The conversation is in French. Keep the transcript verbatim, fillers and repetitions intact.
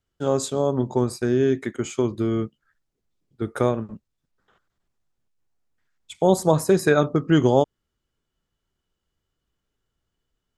destination à me conseiller, quelque chose de, de calme. Je pense Marseille, c'est un peu plus grand.